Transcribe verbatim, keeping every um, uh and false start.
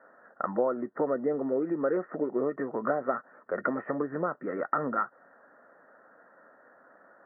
ambao walilipua majengo mawili marefu kuliko yote huko Gaza katika mashambulizi mapya ya anga.